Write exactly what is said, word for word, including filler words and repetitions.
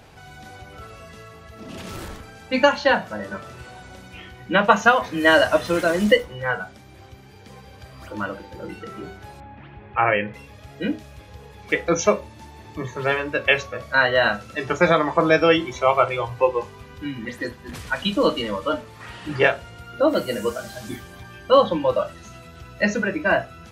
Picas ya. Vale, no. No ha pasado nada, absolutamente nada. Qué malo que se lo dice, tío. A ver. ¿Mm? Que uso instantáneamente este. Ah, ya. Entonces a lo mejor le doy y se va para arriba un poco. Mm, es que aquí todo tiene botones. Ya. Todo tiene botones aquí. Todos son botones. Es súper eficaz.